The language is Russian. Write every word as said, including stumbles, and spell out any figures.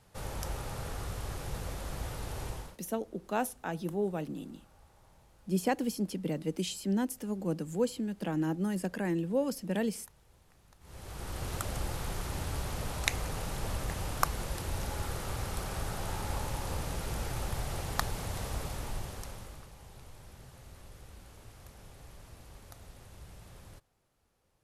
подписал указ о его увольнении. десятого сентября две тысячи семнадцатого года в восемь утра на одной из окраин Львова собирались